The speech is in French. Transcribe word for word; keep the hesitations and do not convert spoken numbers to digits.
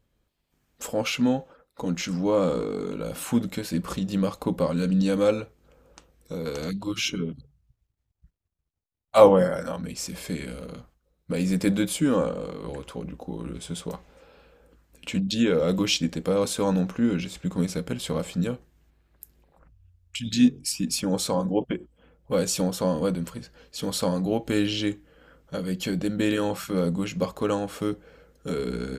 Franchement, quand tu vois euh, la foudre que s'est pris Di Marco par Lamine Yamal, euh, à gauche. euh, Ah ouais, ah non, mais il s'est fait. euh, Bah, ils étaient deux dessus hein, au retour du coup le- ce soir. Tu te dis, euh, à gauche, il n'était pas serein non plus, euh, je sais plus comment il s'appelle, sur Rafinha. Tu te dis, si, si on sort un gros P... Ouais, si on sort un... Ouais, Dumfries. Si on sort un gros P S G avec euh, Dembélé en feu, à gauche Barcola en feu, euh,